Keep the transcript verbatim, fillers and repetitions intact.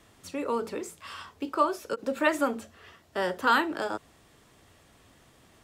three authors, because the present uh, time uh,